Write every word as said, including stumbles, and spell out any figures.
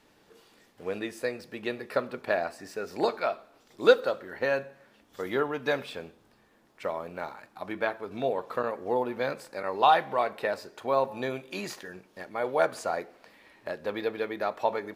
And when these things begin to come to pass, he says, look up, lift up your head, for your redemption drawing nigh. I'll be back with more current world events and our live broadcast at twelve noon Eastern at my website at w w w dot paul begley